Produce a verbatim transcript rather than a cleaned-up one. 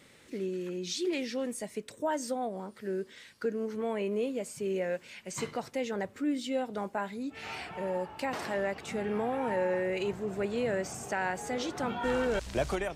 Les Gilets jaunes, ça fait trois ans hein, que, le, que le mouvement est né. Il y a ces, euh, ces cortèges, il y en a plusieurs dans Paris, euh, quatre euh, actuellement. Euh, et vous le voyez, euh, ça s'agite un peu. La colère